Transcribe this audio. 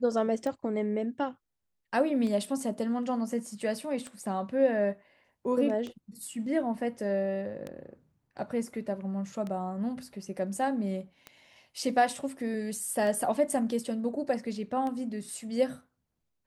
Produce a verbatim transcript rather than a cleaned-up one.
dans un master qu'on n'aime même pas. Ah oui, mais il y a, je pense qu'il y a tellement de gens dans cette situation et je trouve ça un peu euh, horrible Dommage. de subir en fait. euh, Après, est-ce que tu as vraiment le choix? Ben non, parce que c'est comme ça, mais je sais pas, je trouve que ça, ça- en fait, ça me questionne beaucoup parce que j'ai pas envie de subir.